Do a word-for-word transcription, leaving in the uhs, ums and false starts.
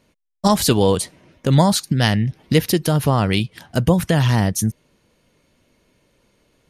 Afterward, the masked men lifted Daivari above their heads and